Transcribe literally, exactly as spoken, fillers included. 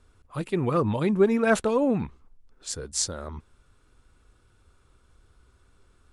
"I can well mind when he left home," said Sam.